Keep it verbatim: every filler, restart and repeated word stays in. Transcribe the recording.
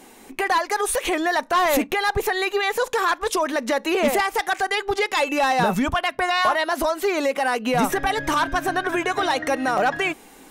सिक्के डालकर उससे खेलने लगता है। सिक्के ना फिसलने की वजह से उसके हाथ में चोट लग जाती है। इसे ऐसा करता देख मुझे एक आइडिया आया। मैं व्यू प्रोडक्ट पे गया और अमेज़न से ये लेकर आ गया। जिससे पहले थार पसंद है तो वीडियो को लाइक करना और अपनी